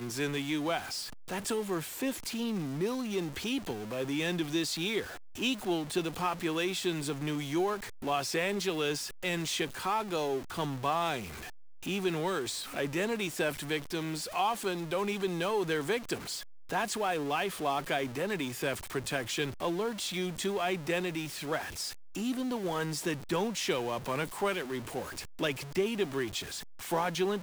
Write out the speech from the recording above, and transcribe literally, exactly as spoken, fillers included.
in the U S That's over fifteen million people by the end of this year, equal to the populations of New York, Los Angeles, and Chicago combined. Even worse, identity theft victims often don't even know they're victims. That's why LifeLock Identity Theft Protection alerts you to identity threats, even the ones that don't show up on a credit report, like data breaches, fraudulent